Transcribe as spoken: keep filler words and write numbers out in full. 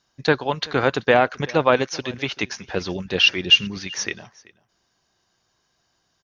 Hintergrund gehörte Berg mittlerweile zu den wichtigsten Personen der schwedischen Musikszene.